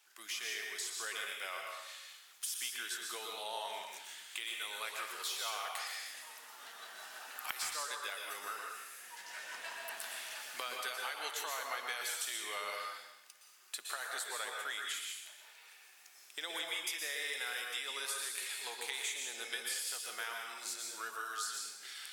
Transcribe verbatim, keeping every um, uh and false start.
Boucher was spreading about speakers who go long, getting an electrical shock. I started that rumor. But uh, I will try my best to, uh, to practice what I preach. You know, we meet today in an idealistic location in the midst of the mountains and rivers and